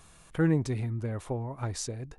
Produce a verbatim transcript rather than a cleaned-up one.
Turning to him, therefore, I said,